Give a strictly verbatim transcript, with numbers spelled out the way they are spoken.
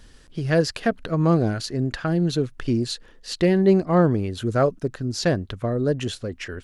He has kept among us in times of peace standing armies without the consent of our legislatures.